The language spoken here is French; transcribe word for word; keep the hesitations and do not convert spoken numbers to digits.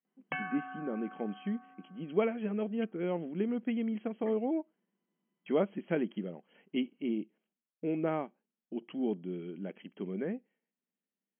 qui dessinent un écran dessus et qui disent « Voilà, j'ai un ordinateur, vous voulez me payer mille cinq cents euros ?» Tu vois, c'est ça l'équivalent. Et, et on a autour de la crypto-monnaie